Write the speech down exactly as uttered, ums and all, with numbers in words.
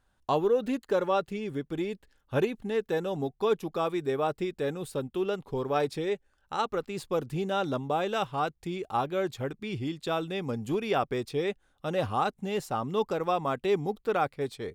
અવરોધિત કરવાથી વિપરીત, હરીફને તેનો મુક્કો ચૂકાવી દેવાથી તેનું સંતુલન ખોરવાય છે, આ પ્રતિસ્પર્ધીના લંબાયેલા હાથથી આગળ ઝડપી હિલચાલને મંજૂરી આપે છે અને હાથને સામનો કરવા માટે મુક્ત રાખે છે.